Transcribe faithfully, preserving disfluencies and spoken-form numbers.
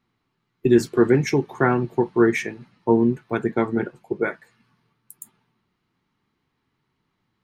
It is a provincial crown corporation owned by the government of Quebec.